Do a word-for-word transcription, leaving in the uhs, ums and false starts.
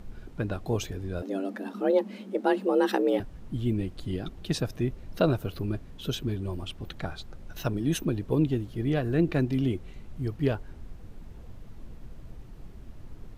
πεντακόσια δηλαδή ολόκληρα χρόνια, υπάρχει μονάχα μία γυναικεία και σε αυτή θα αναφερθούμε στο σημερινό μας podcast. Θα μιλήσουμε λοιπόν για την κυρία Λέν Καντιλή, η οποία